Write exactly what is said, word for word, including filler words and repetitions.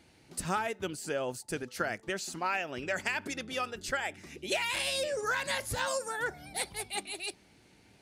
tied themselves to the track. They're smiling. They're happy to be on the track. Yay! Run us over!